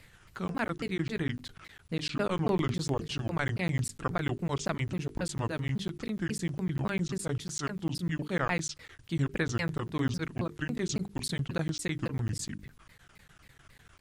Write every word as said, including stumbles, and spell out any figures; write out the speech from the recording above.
Câmara teria o direito. Neste ano legislativo marinhense, trabalhou com um orçamento de aproximadamente trinta e cinco milhões e setecentos mil reais, que representa dois vírgula trinta e cinco por cento da receita do município.